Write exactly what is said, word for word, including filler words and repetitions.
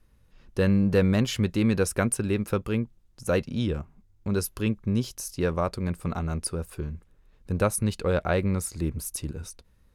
Denn der Mensch, mit dem ihr das ganze Leben verbringt, seid ihr. Und es bringt nichts, die Erwartungen von anderen zu erfüllen, wenn das nicht euer eigenes Lebensziel ist.